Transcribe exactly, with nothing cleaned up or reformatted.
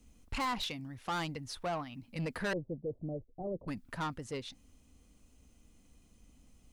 passion refined and swelling in the curves of this most eloquent composition.